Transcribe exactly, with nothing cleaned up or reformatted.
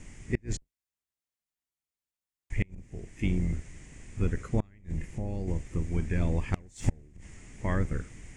It is a painful theme, the decline and fall of the Waddell household, farther